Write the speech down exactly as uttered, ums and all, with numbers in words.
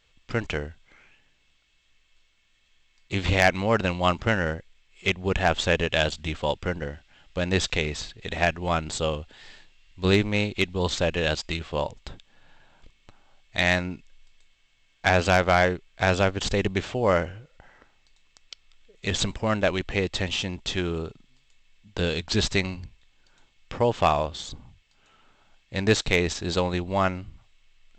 printer. If you had more than one printer, it would have set it as default printer. But in this case, it had one, so believe me, it will set it as default. And as I've I, as I've stated before, it's important that we pay attention to the existing profiles. In this case, is only one